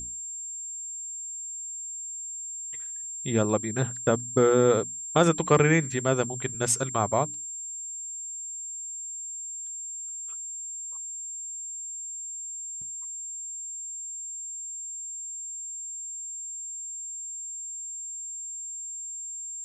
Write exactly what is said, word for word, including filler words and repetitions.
يلا بينا. طب آه، ماذا تقررين، في ماذا ممكن نسأل مع بعض؟